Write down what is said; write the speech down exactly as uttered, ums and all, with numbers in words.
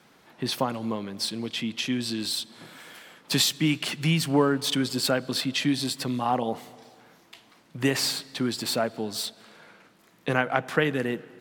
his final moments in which he chooses to speak these words to his disciples. He chooses to model this to his disciples. And I, I pray that it